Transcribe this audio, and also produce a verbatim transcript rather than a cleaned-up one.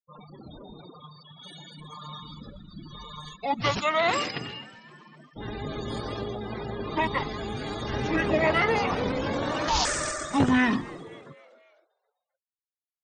お宝？なんだ、吸い込まれる！ごめん。